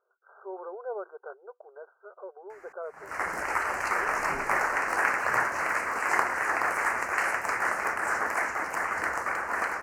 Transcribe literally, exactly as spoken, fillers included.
sobre una varietat no connexa al volum de cada punt.